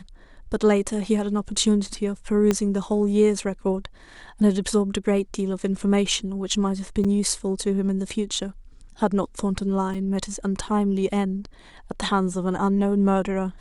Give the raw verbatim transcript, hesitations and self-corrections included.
but later he had an opportunity of perusing the whole year's record, and had absorbed a great deal of information which might have been useful to him in the future, had not Thornton Lyne met his untimely end at the hands of an unknown murderer